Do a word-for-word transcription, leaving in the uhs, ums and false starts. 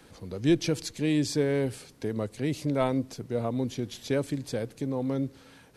von der Wirtschaftskrise, Thema Griechenland. Wir haben uns jetzt sehr viel Zeit genommen